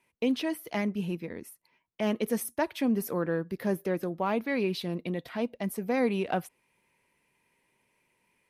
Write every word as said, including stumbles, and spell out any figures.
interests, and behaviors. And it's a spectrum disorder because there's a wide variation in the type and severity of